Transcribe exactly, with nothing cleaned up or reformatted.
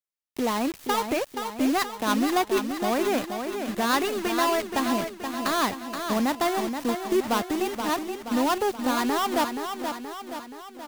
client ᱥᱟᱶᱛᱮ ᱤᱧᱟᱹᱜ ᱠᱟᱹᱢᱤ ᱞᱟᱹᱜᱤᱫ ᱦᱚᱭ ᱨᱮ ᱜᱟᱲᱤᱧ ᱵᱮᱱᱟᱣᱮᱫ ᱛᱟᱦᱮᱸ ᱟᱨ ᱚᱱᱟ ᱛᱟᱭᱚᱢ ᱪᱩᱠᱛᱤ ᱵᱟᱹᱛᱤᱞᱮᱱ ᱠᱷᱟᱱ ᱱᱚᱣᱟ ᱫᱚ ᱥᱟᱱᱟᱢ